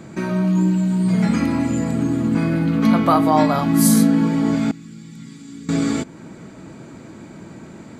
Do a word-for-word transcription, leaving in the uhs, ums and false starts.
above all else.